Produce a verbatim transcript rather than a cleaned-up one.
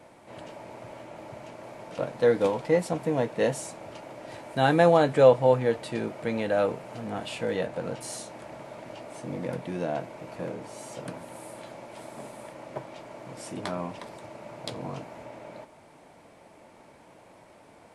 But there we go. Okay, something like this. Now I might want to drill a hole here to bring it out. I'm not sure yet, but let's see. Maybe I'll do that because uh, we'll see how I want.